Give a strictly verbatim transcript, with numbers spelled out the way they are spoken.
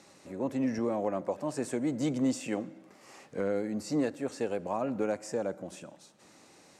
qui continue de jouer un rôle important, c'est celui d'ignition, euh, une signature cérébrale de l'accès à la conscience.